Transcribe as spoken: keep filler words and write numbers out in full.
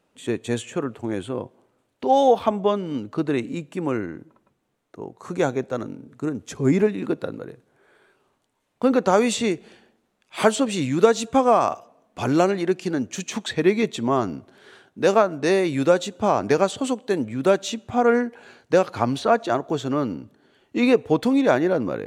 제스처를 통해서 또 한 번 그들의 입김을 또 크게 하겠다는 그런 저의를 읽었단 말이에요. 그러니까 다윗이 할 수 없이 유다 지파가 반란을 일으키는 주축 세력이었지만 내가 내 유다 지파, 내가 소속된 유다 지파를 내가 감싸지 않고서는 이게 보통 일이 아니란 말이에요.